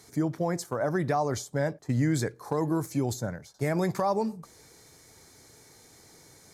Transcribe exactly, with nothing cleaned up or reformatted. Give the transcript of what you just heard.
fuel points for every dollar spent to use at Kroger fuel centers. Gambling problem?